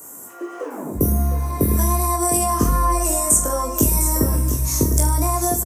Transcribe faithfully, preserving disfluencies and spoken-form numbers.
Whenever your heart is broken, don't ever